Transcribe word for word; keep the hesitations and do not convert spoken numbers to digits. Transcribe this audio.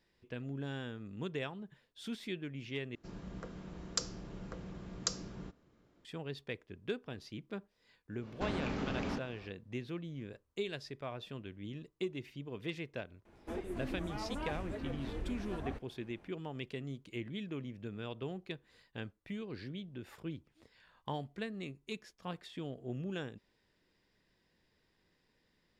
C'est un moulin moderne, soucieux de l'hygiène. On respecte deux principes, le broyage-malaxage des olives et la séparation de l'huile et des fibres végétales. La famille Sicard utilise toujours des procédés purement mécaniques et l'huile d'olive demeure donc un pur jus de fruits. En pleine extraction au moulin,